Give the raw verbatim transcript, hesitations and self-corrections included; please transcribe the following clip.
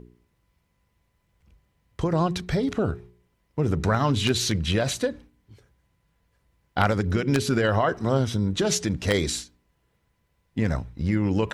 put onto paper. What, did the Browns just suggest it? Out of the goodness of their heart? Listen, just in case, you know, you look